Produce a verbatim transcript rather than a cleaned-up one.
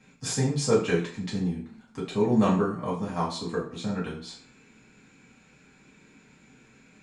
The same subject continued, the total number of the House of Representatives.